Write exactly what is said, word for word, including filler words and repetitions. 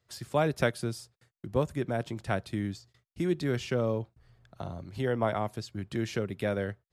We fly to Texas. We both get matching tattoos. He would do a show um, here in my office. We would do a show together.